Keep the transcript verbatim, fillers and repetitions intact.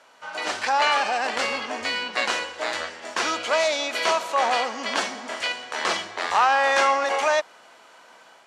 Who play for fun? I